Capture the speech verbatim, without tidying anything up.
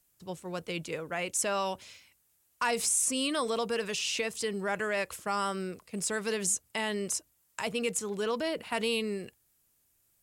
for what they do, right? So I've seen a little bit of a shift in rhetoric from conservatives, and I think it's a little bit heading